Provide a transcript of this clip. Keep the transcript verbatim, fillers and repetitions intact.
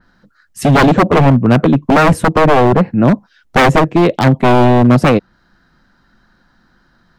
Si yo elijo, por ejemplo, una película de superhéroes, ¿no? Puede ser que, aunque, no sé,